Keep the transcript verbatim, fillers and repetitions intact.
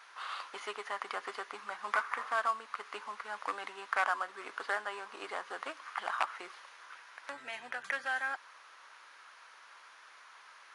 इसी के साथ इजाज़त चाहती हूँ। मैं हूँ डॉक्टर ज़ारा। उम्मीद करती हूँ कि आपको मेरी ये कारामद वीडियो पसंद आई होगी। इजाज़त है, अल्लाह हाफिज़। मैं हूँ डॉक्टर ज़ारा।